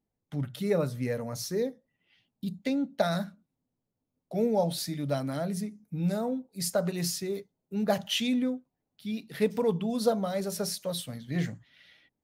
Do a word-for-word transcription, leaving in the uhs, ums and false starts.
por que elas vieram a ser e tentar, com o auxílio da análise, não estabelecer um gatilho que reproduza mais essas situações. Vejam,